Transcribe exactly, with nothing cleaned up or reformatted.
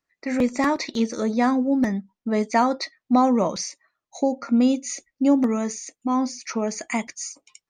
The result is a young woman without morals, who commits numerous monstrous acts.